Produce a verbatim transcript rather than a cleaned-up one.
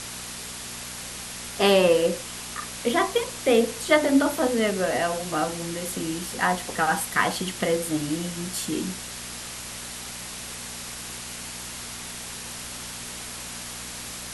É, eu já tentei. Você já tentou fazer é, algum, algum desses. Ah, tipo aquelas caixas de presente?